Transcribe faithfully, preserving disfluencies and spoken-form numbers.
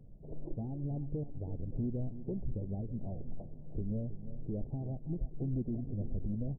Warnlampe, Wagenfeder und dergleichen auch. Dinge, die der Fahrer nicht unbedingt in der Kabine